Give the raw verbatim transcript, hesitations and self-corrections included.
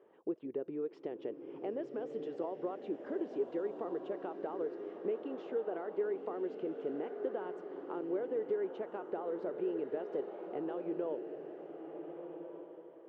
with U W Extension. And this message is all brought to you courtesy of Dairy Farmer Checkoff Dollars, making sure that our dairy farmers can connect the dots on where their dairy checkoff dollars are being invested. And now you know.